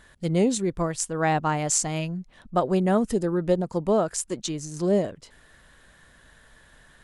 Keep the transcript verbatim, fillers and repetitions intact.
The news reports the rabbi as saying, "But we know through the rabbinical books that Jesus lived."